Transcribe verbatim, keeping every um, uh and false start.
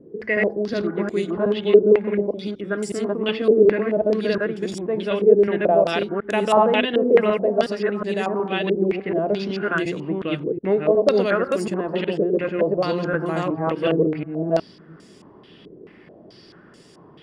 Městského úřadu děkuji členům ředitelům komisí i zaměstnancům našeho úřadu za starý výstek za odvedenou práci, která byla v jeden oblastech zasažených nedávnou vládou ještě náročnější než obvykle. Mohu konstatovat, že skončené volby se podařilo zvládnout bez vážných problémů.